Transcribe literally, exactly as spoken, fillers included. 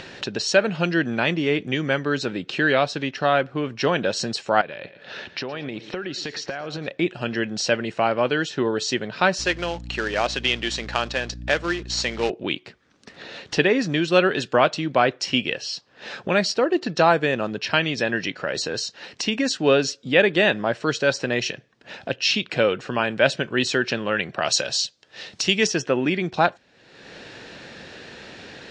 to the seven hundred ninety-eight new members of the Curiosity Tribe who have joined us since Friday. Join the thirty-six thousand eight hundred seventy-five others who are receiving high-signal, curiosity-inducing content every single week. Today's newsletter is brought to you by Tegus. When I started to dive in on the Chinese energy crisis, Tegus was, yet again, my first destination, a cheat code for my investment research and learning process. Tegus is the leading platform